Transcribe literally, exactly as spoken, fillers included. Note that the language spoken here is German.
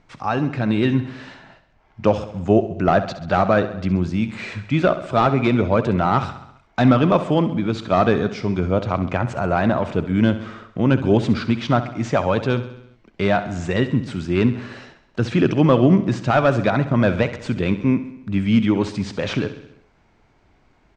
auf allen Kanälen. Doch wo bleibt dabei die Musik? Dieser Frage gehen wir heute nach. Ein Marimbaphon, wie wir es gerade jetzt schon gehört haben, ganz alleine auf der Bühne, ohne großem Schnickschnack, ist ja heute eher selten zu sehen. Das viele Drumherum ist teilweise gar nicht mal mehr wegzudenken. Die Videos, die Special